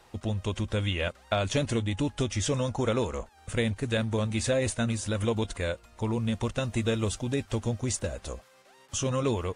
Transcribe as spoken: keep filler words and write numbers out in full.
Punto tuttavia, al centro di tutto ci sono ancora loro, Frank Dembo Anguissa e Stanislav Lobotka, colonne portanti dello scudetto conquistato. Sono loro,